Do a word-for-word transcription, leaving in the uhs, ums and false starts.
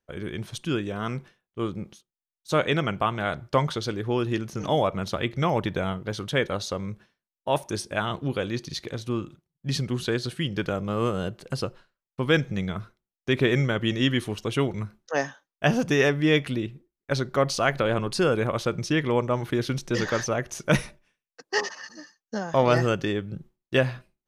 en forstyrret hjerne, så ender man bare med at donke sig selv i hovedet hele tiden over, at man så ikke når de der resultater, som oftest er urealistiske. Altså du ved, ligesom du sagde så fint det der med, at altså, forventninger, det kan ende med at blive en evig frustration. Ja. Altså det er virkelig altså, godt sagt, og jeg har noteret det og sat en cirkel rundt om, for jeg synes, det er så godt sagt. Nå, og hvad ja. hedder det? Ja,